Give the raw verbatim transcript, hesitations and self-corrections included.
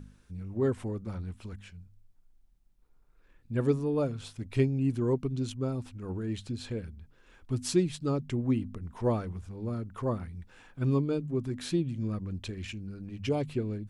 You know, wherefore thine affliction? Nevertheless, the king neither opened his mouth nor raised his head, but ceased not to weep and cry with a loud crying, and lament with exceeding lamentation, and ejaculate,